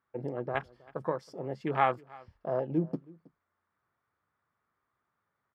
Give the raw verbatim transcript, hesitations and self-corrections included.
anything like that, of course, unless you have uh, loop